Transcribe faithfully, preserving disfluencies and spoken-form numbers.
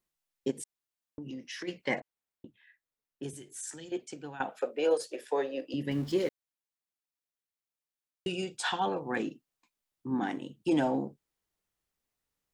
it's you treat that. Is it slated to go out for bills before you even get it? Do you tolerate money? You know,